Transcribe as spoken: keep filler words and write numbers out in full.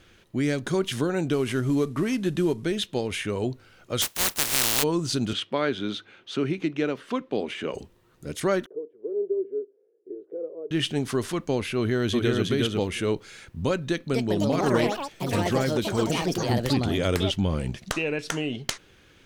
We have Coach Vernon Dozier, who agreed to do a baseball show, a sport that he loathes and despises, so he could get a football show. That's right. Coach Vernon Dozier is kind of auditioning for a football show here as he does a baseball show. Bud Dickman will moderate and drive the coach completely out of his mind. Yeah, that's me.